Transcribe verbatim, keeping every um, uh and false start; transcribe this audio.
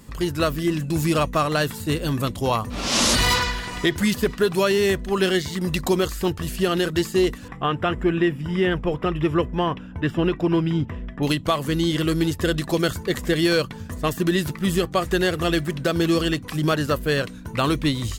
Prise de la ville d'Ouvira par l'A F C M vingt-trois. Et puis ces plaidoyers pour le régime du commerce simplifié en R D C en tant que levier important du développement de son économie. Pour y parvenir, le ministère du Commerce extérieur sensibilise plusieurs partenaires dans le but d'améliorer le climat des affaires dans le pays.